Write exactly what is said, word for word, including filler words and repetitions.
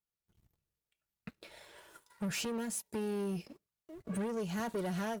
Well, she must be really happy to have